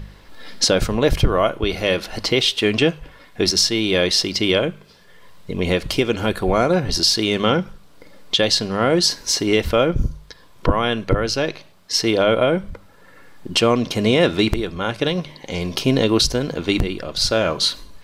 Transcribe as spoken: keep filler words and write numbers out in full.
So from left to right we have Hitesh Joonja, who's the C E O C T O. Then we have Kevin Hokawana, who's the C M O. Jason Rose, C F O. Brian Barazak, C O O. John Kinnear, V P of Marketing, and Ken Eggleston, V P of Sales.